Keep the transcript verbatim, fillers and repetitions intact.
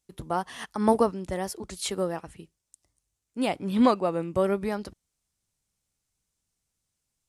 YouTube'a, a mogłabym teraz uczyć się geografii. Nie, nie mogłabym, bo robiłam to